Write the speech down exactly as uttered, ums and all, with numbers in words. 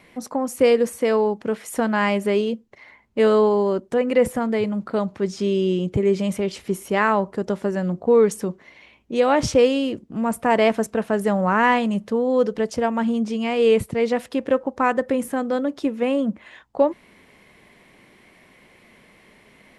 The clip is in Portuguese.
uns conselhos seu profissionais aí. Eu tô ingressando aí num campo de inteligência artificial, que eu tô fazendo um curso, e eu achei umas tarefas para fazer online e tudo, para tirar uma rendinha extra, e já fiquei preocupada pensando ano que vem como